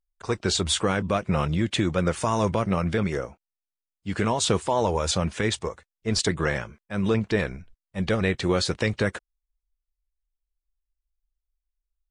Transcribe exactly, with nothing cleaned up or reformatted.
Click the subscribe button on YouTube and the follow button on Vimeo. You can also follow us on Facebook, Instagram, and LinkedIn, and donate to us at ThinkTech.